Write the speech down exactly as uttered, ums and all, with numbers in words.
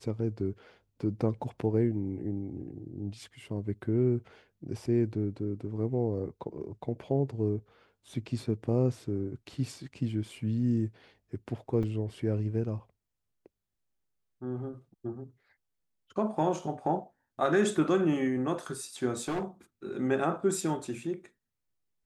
serait de, de- d'incorporer une, une- une discussion avec eux, d'essayer de, de- de vraiment euh, co- comprendre euh, ce qui se passe, euh, qui, s- qui je suis et pourquoi j'en suis arrivé là. Mhm, mhm. Je comprends, je comprends. Allez, je te donne une autre situation, euh, mais un peu scientifique.